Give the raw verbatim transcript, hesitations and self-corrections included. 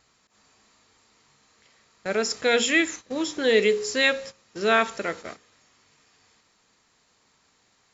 Расскажи вкусный рецепт завтрака.